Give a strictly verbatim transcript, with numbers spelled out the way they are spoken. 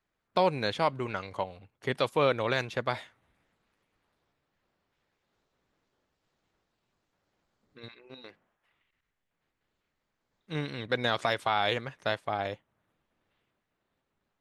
ต้นเนี่ยชอบดูหนังของคริสโตเฟอร์โนแลนใช่ปะอืมอืมอืมเป็นแนวไซไฟใช่ไหมไซไฟ